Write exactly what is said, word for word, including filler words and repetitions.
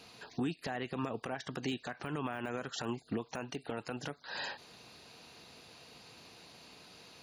week कार्यक्रममा उपराष्ट्रपति काठमाडौँ महानगर संघ लोकतान्त्रिक गणतन्त्र